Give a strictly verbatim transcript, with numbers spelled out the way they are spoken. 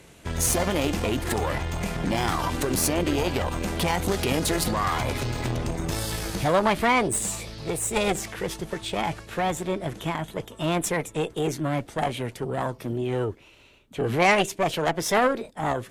seven eight eight four. Now, from San Diego, Catholic Answers Live. Hello, my friends. This is Christopher Check, President of Catholic Answers. It is my pleasure to welcome you to a very special episode of